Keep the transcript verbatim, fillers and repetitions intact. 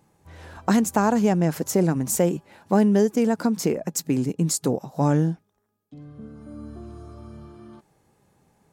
Og han starter her med at fortælle om en sag, hvor en meddeler kom til at spille en stor rolle.